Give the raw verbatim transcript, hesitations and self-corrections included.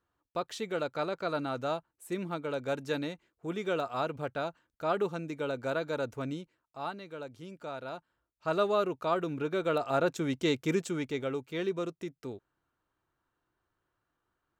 ಪಕ್ಷಿಗಳ ಕಲಕಲನಾದ, ಸಿಂಹಗಳ ಗರ್ಜನೆ, ಹುಲಿಗಳ ಆರ್ಭಟ, ಕಾಡುಹಂದಿಗಳ ಗರಗರ ಧ್ವನಿ, ಆನೆಗಳ ಘೀಂಕಾರ, ಹಲವಾರು ಕಾಡು ಮೃಗಗಳ ಅರಚುವಿಕೆ ಕಿರುಚುವಿಕೆಗಳು ಕೇಳಿಬರುತ್ತಿತ್ತು.